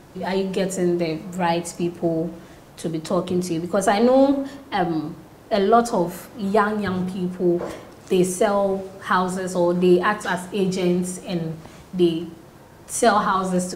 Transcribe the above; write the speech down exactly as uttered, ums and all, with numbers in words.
Are you getting the right people to be talking to you? Because I know um, a lot of young, young people, they sell houses or they act as agents and they sell houses to